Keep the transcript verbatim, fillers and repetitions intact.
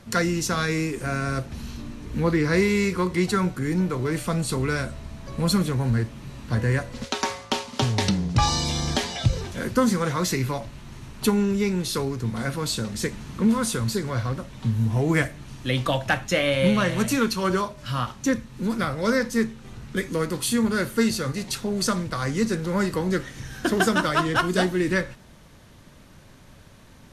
計晒誒、呃，我哋喺嗰幾張卷度嗰啲分數咧，我相信我唔係排第一。誒、呃，當時我哋考四科，中英數同埋一科常識，咁嗰科常識我係考得唔好嘅。你覺得啫？唔係，我知道錯咗。嚇！即係我嗱，我咧即係歷來讀書我都係非常之粗心大意，一陣仲可以講隻粗心大意嘅古仔俾你聽。